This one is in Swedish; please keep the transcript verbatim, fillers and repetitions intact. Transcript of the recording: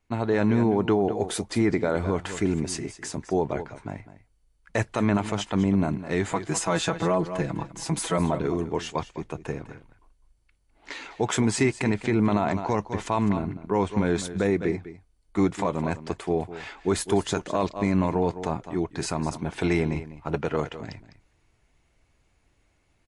hade jag nu och då också tidigare hört filmmusik som påverkat mig. Ett av mina första minnen är ju faktiskt High Chaparral-temat som strömmade ur vår svartvita tv. Också musiken i filmerna En korp i famnen, Rosemary's Baby, Gudfadern ett och två och i stort sett allt Nino Rota gjort tillsammans med Fellini hade berört mig.